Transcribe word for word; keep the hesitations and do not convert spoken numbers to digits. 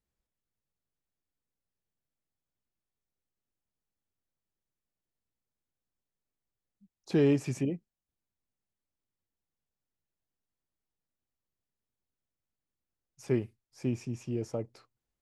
Sí, sí, sí. Sí, sí, sí, sí, exacto.